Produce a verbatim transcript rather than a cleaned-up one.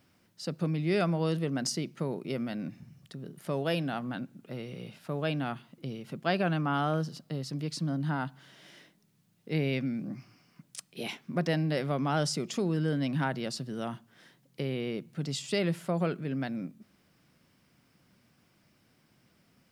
Så på miljøområdet vil man se på, jamen, du ved, forurener, man, øh, forurener øh, fabrikkerne meget, øh, som virksomheden har. Øh, ja, hvordan, hvor meget C O to udledning har de, og så videre. Øh, på det sociale forhold vil man